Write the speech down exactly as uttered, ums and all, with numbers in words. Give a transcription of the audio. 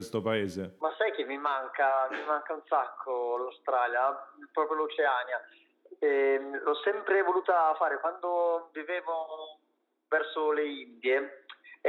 questo paese? Ma sai che mi manca, mi manca un sacco l'Australia, proprio l'Oceania. E l'ho sempre voluta fare quando vivevo verso le Indie.